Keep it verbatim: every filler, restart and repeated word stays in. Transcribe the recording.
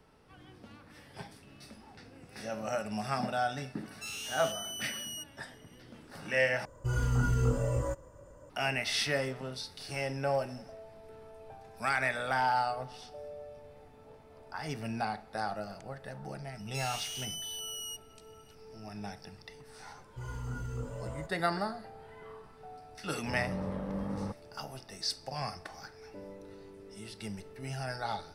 You ever heard of Muhammad Ali? Have I? Larry Ernest Shavers, Ken Norton, Ronnie Lyles. I even knocked out, uh, what's that boy named? Leon Spinks. One knocked them teeth. What, you think I'm lying? Look, man, I was their sparring partner. They used to give me three hundred dollars